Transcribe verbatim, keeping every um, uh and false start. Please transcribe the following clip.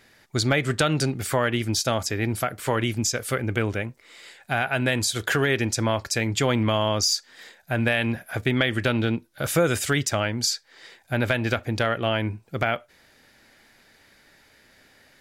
was made redundant before I'd even started. In fact, before I'd even set foot in the building, uh, and then sort of careered into marketing, joined Mars, and then have been made redundant a further three times and have ended up in Direct Line about